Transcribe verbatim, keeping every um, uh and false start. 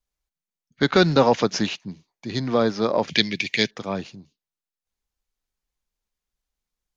Wir können darauf verzichten. Die Hinweise auf dem Etikett reichen.